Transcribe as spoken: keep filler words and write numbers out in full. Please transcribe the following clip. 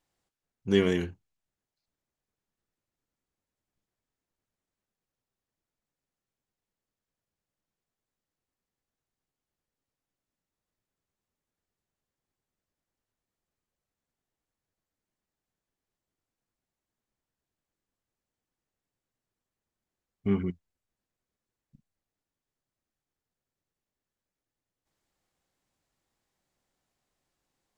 Dime, dime. Ujú.